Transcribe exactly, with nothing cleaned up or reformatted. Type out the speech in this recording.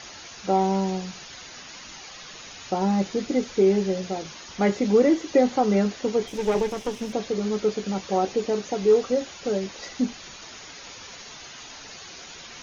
Bah, bah, que tristeza, hein, Bárbara? Mas segura esse pensamento que eu vou te ligar daqui a pouquinho, tá chegando uma pessoa aqui na porta e eu quero saber o restante.